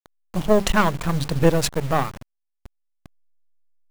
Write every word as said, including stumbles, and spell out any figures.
The whole town comes to bid us goodbye.